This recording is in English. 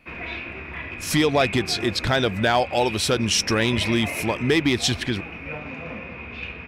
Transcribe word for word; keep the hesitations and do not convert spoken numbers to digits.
feel like it's it's kind of now all of a sudden strangely fl- maybe it's just because